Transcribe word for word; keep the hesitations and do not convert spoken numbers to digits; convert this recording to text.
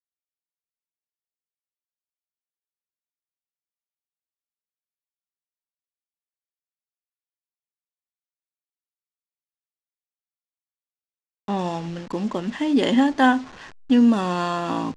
Ờ, mình cũng cảm thấy vậy hết á. Nhưng mà